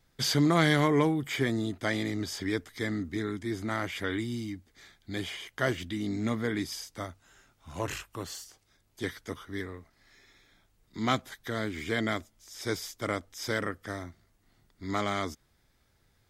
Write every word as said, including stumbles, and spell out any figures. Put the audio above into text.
Z mnohého loučení tajným svědkem byl, ty znáš líp, než každý novelista, hořkost těchto chvil. Matka, žena, sestra, dcerka, malá